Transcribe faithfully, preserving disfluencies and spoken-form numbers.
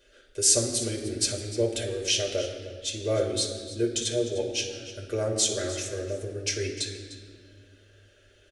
The sun's movements having robbed her of shadow, she rose, looked at her watch, and glanced around for another retreat.